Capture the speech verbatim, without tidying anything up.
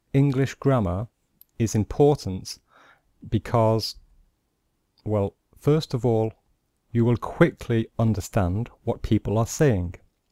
English grammar is important because, well, first of all, you will quickly understand what people are saying.